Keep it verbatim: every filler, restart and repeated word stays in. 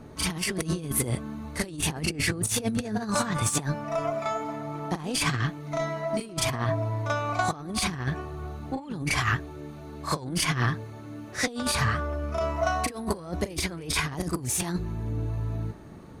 茶树的叶子可以调制出千变万化的香，白茶、绿茶、黄茶、乌龙茶、红茶、黑茶，中国被称为茶的故乡。